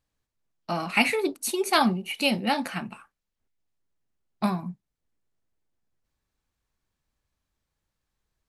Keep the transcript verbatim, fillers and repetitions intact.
呃，还是倾向于去电影院看吧。嗯。